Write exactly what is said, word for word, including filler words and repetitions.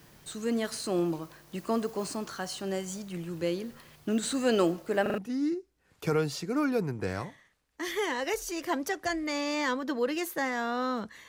Souvenir sombre du camp de concentration nazi du Liubeil, nous nous souvenons que la 결혼식을 올렸는데요. 아가씨 감쪽 같네. 아무도 모르겠어요.